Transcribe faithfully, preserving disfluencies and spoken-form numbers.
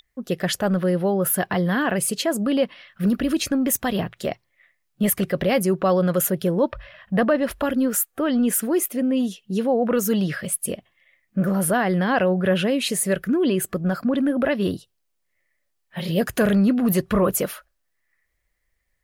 Руки, каштановые волосы Аль-Наара сейчас были в непривычном беспорядке. Несколько прядей упало на высокий лоб, добавив парню столь несвойственной его образу лихости. Глаза Аль-Наара угрожающе сверкнули из-под нахмуренных бровей. «Ректор не будет против».